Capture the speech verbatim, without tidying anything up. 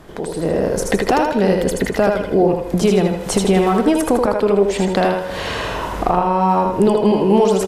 После спектакля, это спектакль о деле Сергея Магнитского, который, в общем-то, ну, можно